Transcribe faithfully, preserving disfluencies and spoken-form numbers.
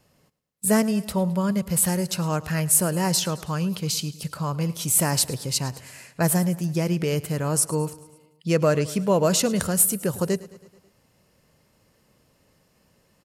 زنی تنبان پسر چهار پنج ساله اش را پایین کشید که کامل کیسه اش بکشد و زن دیگری به اعتراض گفت یه بارکی باباشو میخواستی به خودت